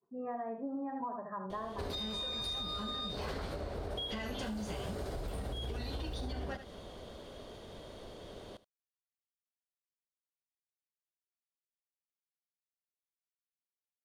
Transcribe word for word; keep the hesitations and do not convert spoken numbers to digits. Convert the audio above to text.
มีอะไรที่เมี่ยงพอจะทำได้ไหม